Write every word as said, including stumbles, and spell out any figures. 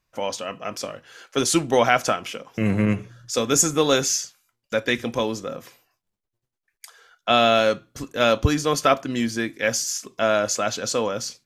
Foster, I'm, I'm sorry, for the Super Bowl halftime show. Mm-hmm. So this is the list that they composed of. Uh, pl- uh, Please Don't Stop the Music, S uh, slash S O S.